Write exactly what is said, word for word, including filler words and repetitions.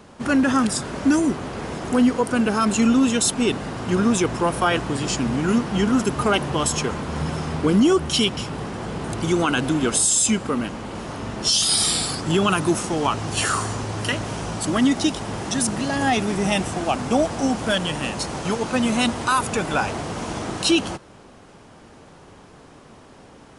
Open the hands. No. When you open the arms, you lose your speed. You lose your profile position. You, lo you lose the correct posture. When you kick, you want to do your Superman. You want to go forward. Okay? So when you kick, just glide with your hand forward. Don't open your hands. You open your hand after glide. Kick